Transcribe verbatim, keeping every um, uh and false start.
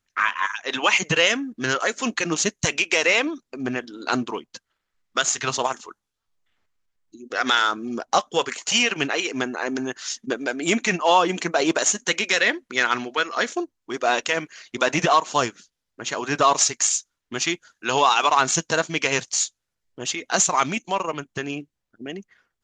ع- الواحد رام من الايفون كانوا ستة جيجا رام من الاندرويد. بس كده صباح الفل. يبقى مع اقوى بكتير من اي من من م- م- يمكن اه يمكن بقى يبقى ستة جيجا رام يعني على الموبايل الايفون، ويبقى كام؟ يبقى دي دي ار خمسة، ماشي، او دي دي ار ستة، ماشي، اللي هو عباره عن ستة آلاف ميجا هرتز، ماشي، اسرع مية مره من التانيين، فاهماني؟